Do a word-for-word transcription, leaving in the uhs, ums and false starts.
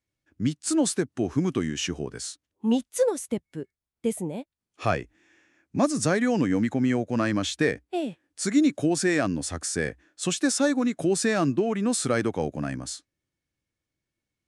みっつのステップを踏むという手法です。みっつのステップですね。はい。まず材料の読み込みを行いまして、ええ、次に構成案の作成、そして最後に構成案通りのスライド化を行います。